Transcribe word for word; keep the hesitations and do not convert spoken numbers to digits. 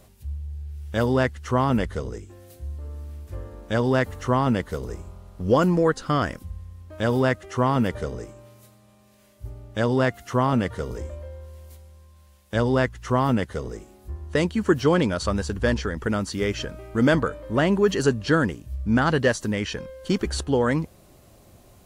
electronically, electronically. One more time. Electronically, electronically, electronically. Thank you for joining us on this adventure in pronunciation. Remember, language is a journey, not a destination. Keep exploring